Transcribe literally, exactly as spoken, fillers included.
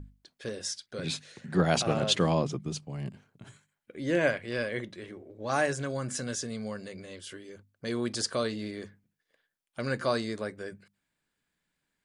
pissed. But just grasping uh, at straws at this point. Yeah, yeah. Why has no one sent us any more nicknames for you? Maybe we just call you. I'm gonna call you like the